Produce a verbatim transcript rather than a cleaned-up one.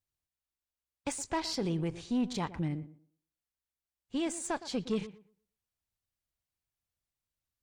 Especially with Hugh Jackman. He is such a gift.